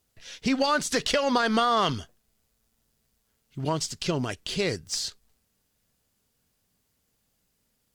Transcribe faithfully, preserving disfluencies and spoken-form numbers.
He wants to kill my mom. He wants to kill my kids.